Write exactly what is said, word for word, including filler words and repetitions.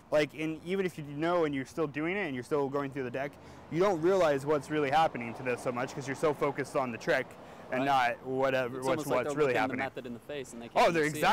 Like, and even if you know and you're still doing it and you're still going through the deck, you don't realize what's really happening to this so much because you're so focused on the trick and right. not whatever it's what's, what's like really happening. The method in the face and they can't oh, they're exactly.